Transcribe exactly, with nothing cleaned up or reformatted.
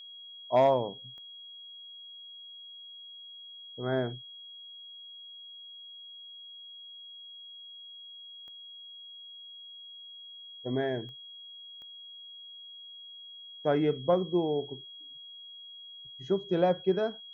اه. تمام. تمام. طيب برضو كنت شفت لاب كده،